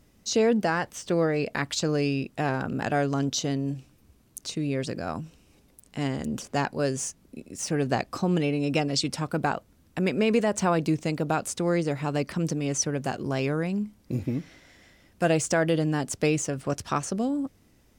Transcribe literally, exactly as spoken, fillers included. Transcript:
Shared that story actually um, at our luncheon two years ago. And that was sort of that culminating, again, as you talk about, I mean, maybe that's how I do think about stories, or how they come to me as sort of that layering. Mm-hmm. But I started in that space of what's possible.